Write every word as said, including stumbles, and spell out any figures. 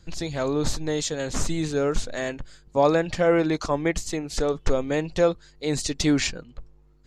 experiencing hallucinations and seizures and voluntarily commits himself to a mental institution.